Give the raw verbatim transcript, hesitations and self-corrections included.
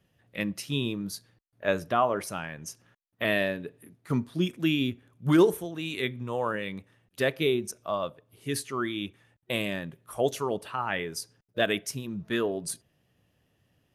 and teams as dollar signs and completely willfully ignoring decades of history and cultural ties that a team builds